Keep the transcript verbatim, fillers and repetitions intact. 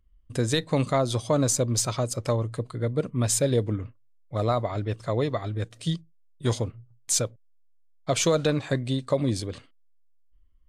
انت كونكا زخونه سب مسخات تصاو ركب كغبر مسل يبلون ولا بعل بيتك وي بعل بيتكي يخون تسب اب شو ودن حقي كوم يزبل